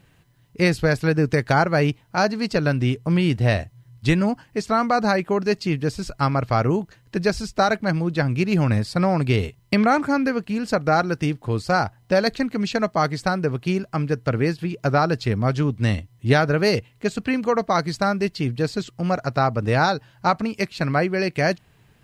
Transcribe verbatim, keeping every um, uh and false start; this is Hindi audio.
इस फैसले के उत्ते कार्रवाई अज भी चलण की उम्मीद है, जिन्हों इस्लामाबाद हाईकोर्ट के चीफ जस्टिस अमर फारूक ते जस्टिस तारक महमूद जहांगीरी होने सुनाउणगे। इमरान खान के वकील सरदार लतीफ खोसा ते इलेक्शन कमीशन ऑफ पाकिस्तान के वकील अमजद परवेज भी अदालत च मौजूद ने। याद रहे कि सुप्रीम कोर्ट ऑफ पाकिस्तान के चीफ जस्टिस उमर अता बंदयाल अपनी एक सुनवाई वेले कह